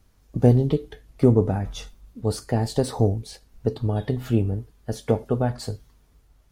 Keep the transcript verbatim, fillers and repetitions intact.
Benedict Cumberbatch was cast as Holmes, with Martin Freeman as Doctor Watson.